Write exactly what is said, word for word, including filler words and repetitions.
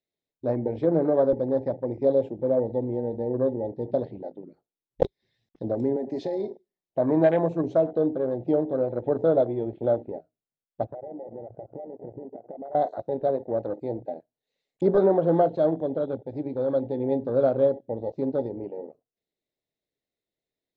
La inversión en nuevas dependencias policiales supera los dos millones de euros durante esta legislatura. En dos mil veintiséis también daremos un salto en prevención con el refuerzo de la videovigilancia. Pasaremos de las actuales trescientas cámaras a cerca de cuatrocientas y pondremos en marcha un contrato específico de mantenimiento de la red por doscientos diez mil euros.